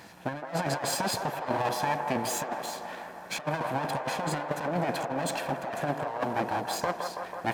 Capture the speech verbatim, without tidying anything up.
Les meilleurs exercices pour faire grossir tes biceps. Je vais trouver trois choses, l'anatomie des trois muscles qu'il faut que tu entraînes pour avoir des gros biceps.